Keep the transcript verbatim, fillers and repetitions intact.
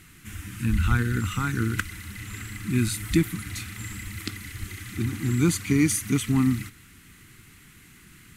and higher and higher is different. In, in this case, this one